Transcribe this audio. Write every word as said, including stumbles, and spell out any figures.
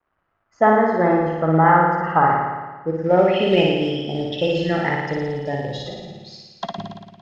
Summers range from mild to hot, with low humidity and occasional afternoon thunderstorms.